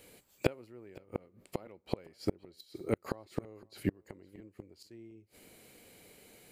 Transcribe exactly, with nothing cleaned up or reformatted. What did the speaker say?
that was really a, a vital place. There was a crossroads if you were coming in from the sea.